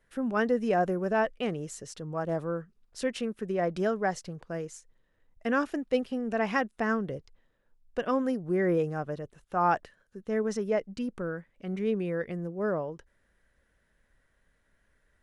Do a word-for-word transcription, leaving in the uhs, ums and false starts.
from one to the other without any system whatever, searching for the ideal resting place, and often thinking that I had found it, but only wearying of it at the thought that there was a yet deeper and dreamier in the world.